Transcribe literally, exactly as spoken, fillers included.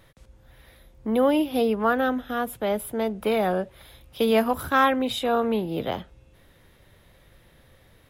نوعی حیوان هم هست به اسم دل که یهو خر میشه و میگیره.